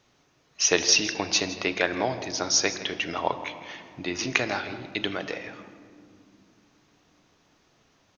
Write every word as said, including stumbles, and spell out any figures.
Celles-ci contiennent également des insectes du Maroc, des îles Canaries et de Madère.